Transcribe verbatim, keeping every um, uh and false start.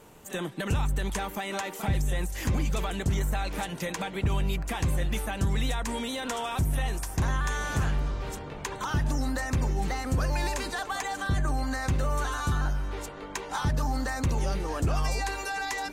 Them, them lost, them can't find like five cents. We govern the place, all content, but we don't need consent. This unruly a room, you know absence. Ah, I doom them, doom them. When we live it up, I them, I doom them, do. Ah, I doom them, do. You know, no.